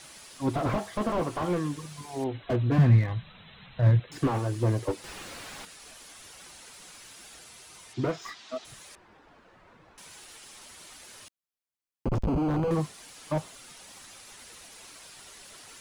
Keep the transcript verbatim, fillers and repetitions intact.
وحتى فترة بتعلم برضه اسباني يعني، آه، تسمع الاسباني طبعا. بس بنعمله.